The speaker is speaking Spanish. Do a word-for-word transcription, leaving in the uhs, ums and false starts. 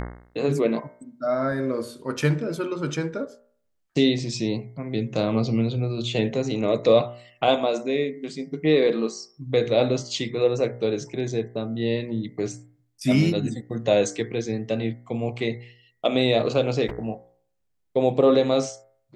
Es bueno. Está en los ochenta, ¿eso es los ochentas? Sí, sí, sí, ambientada más o menos en los ochentas y no toda. Además de, yo siento que de verlos, ver a los chicos, a los actores crecer también y pues también las Sí, dificultades que presentan y como que a medida, o sea, no sé, como, como problemas.